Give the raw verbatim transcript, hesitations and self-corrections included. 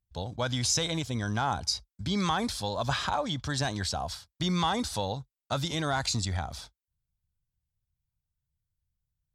whether you say anything or not, be mindful of how you present yourself. Be mindful of the interactions you have.